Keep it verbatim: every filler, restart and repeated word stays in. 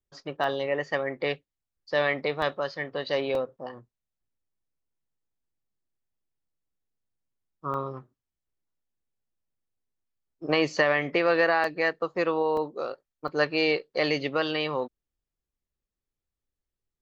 निकालने के लिए सेवेंटी सेवेंटी फाइव परसेंट तो चाहिए होता है। हाँ। नहीं, सेवेंटी वगैरह आ गया तो फिर वो अ, मतलब कि एलिजिबल नहीं होगा।